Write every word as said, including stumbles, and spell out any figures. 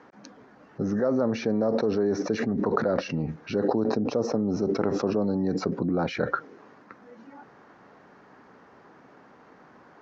Zgadzam się na to, że jesteśmy pokraczni — rzekł tymczasem zatrwożony nieco Podlasiak.